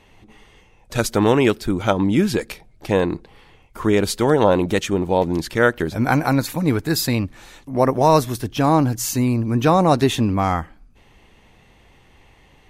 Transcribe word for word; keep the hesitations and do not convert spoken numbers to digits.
testimonial to how music can create a storyline and get you involved in these characters. And, and, and it's funny with this scene, what it was was that John had seen, when John auditioned Mar,